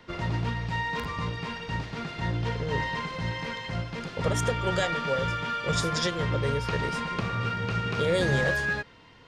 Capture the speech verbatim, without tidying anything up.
Он просто кругами ходит. Может, движение подойдет, скорее всего. Или нет?